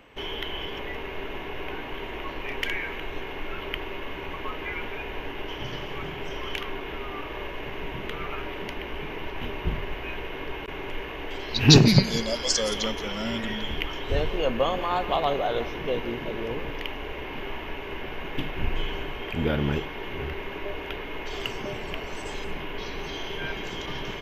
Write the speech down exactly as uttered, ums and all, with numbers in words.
And I'm gonna start jumping randomly. Yeah, see a bum eyes. I like that. You got it, mate.